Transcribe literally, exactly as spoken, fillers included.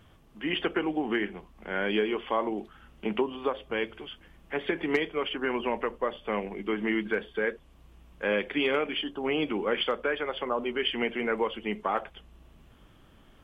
vista pelo governo. É, e aí eu falo em todos os aspectos. Recentemente nós tivemos uma preocupação em dois mil e dezessete, é, criando, instituindo a Estratégia Nacional de Investimento em Negócios de Impacto.